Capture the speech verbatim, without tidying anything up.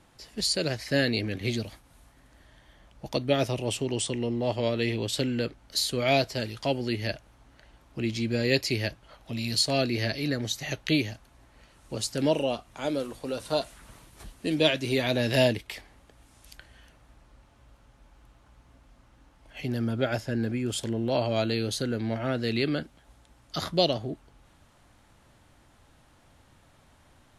في السنة الثانية من الهجرة، وقد بعث الرسول صلى الله عليه وسلم السعاة لقبضها ولجبايتها ولإيصالها إلى مستحقيها، واستمر عمل الخلفاء من بعده على ذلك، حينما بعث النبي صلى الله عليه وسلم معاذ اليمن أخبره